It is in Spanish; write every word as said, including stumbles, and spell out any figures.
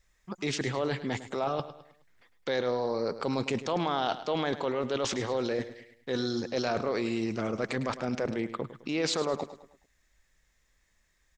y frijoles mezclados, pero como que toma, toma el color de los frijoles, el, el arroz, y la verdad que es bastante rico. Y eso lo,